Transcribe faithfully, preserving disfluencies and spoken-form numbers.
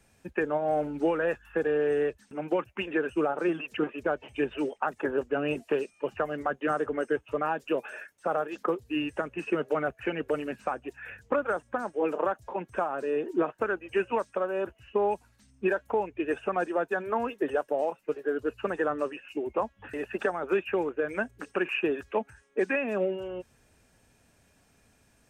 non vuole essere, non vuol spingere sulla religiosità di Gesù, anche se ovviamente possiamo immaginare come personaggio sarà ricco di tantissime buone azioni e buoni messaggi, però in realtà vuol raccontare la storia di Gesù attraverso i racconti che sono arrivati a noi degli apostoli, delle persone che l'hanno vissuto. E si chiama The Chosen, il prescelto, ed è un